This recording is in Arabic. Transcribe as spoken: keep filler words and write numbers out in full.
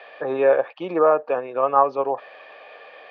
هي احكِ لي بقى ت يعني لو أنا عاوز أروح